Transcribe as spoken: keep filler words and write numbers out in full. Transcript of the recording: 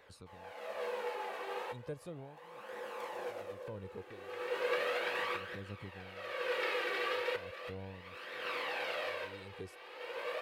In terzo luogo, iconico che è una cosa che ho fatto in questo